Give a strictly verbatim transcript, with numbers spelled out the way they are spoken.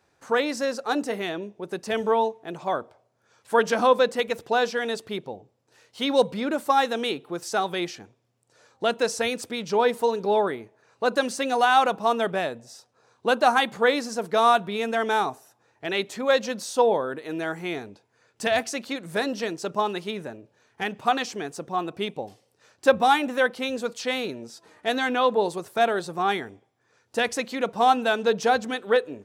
Praises unto him with the timbrel and harp. For Jehovah taketh pleasure in his people. He will beautify the meek with salvation. Let the saints be joyful in glory. Let them sing aloud upon their beds. Let the high praises of God be in their mouth, and a two-edged sword in their hand, to execute vengeance upon the heathen, and punishments upon the people, to bind their kings with chains, and their nobles with fetters of iron, to execute upon them the judgment written.